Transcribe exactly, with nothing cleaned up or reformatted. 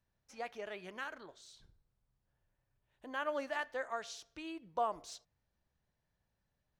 y hay que rellenarlos. And not only that, there are speed bumps.